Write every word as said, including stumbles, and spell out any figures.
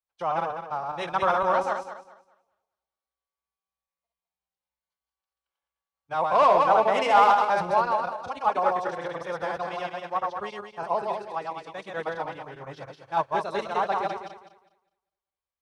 Uh, need a number for us. Now, oh, now Mania has won twenty-five dollars for your sales there. Mania, one hour free, and all the uses. Thank you very much, Mania, for your donation. Now, there's a lady that I'd like to introduce.